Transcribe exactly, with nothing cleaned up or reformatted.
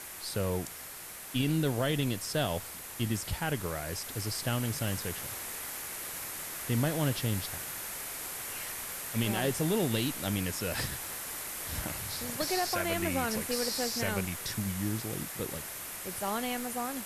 So in the writing itself, it is categorized as astounding science fiction. They might want to change that. I mean, yeah. It's a little late. I mean, it's a... Just look it up on Amazon and like see what it says now. seventy-two years late, but like... It's on Amazon.